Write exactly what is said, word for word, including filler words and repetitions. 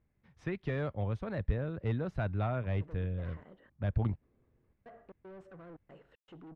c'est qu'on reçoit un appel, et là, ça a de l'air à être... Euh, ben pour une...